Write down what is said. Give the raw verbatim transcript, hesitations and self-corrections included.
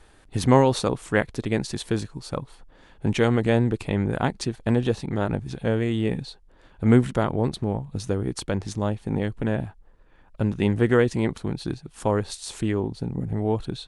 His moral self reacted against his physical self, and Joam again became the active, energetic man of his earlier years, and moved about once more as though he had spent his life in the open air, under the invigorating influences of forests, fields, and running waters.